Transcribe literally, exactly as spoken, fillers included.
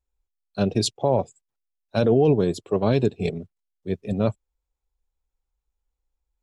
and his path had always provided him with enough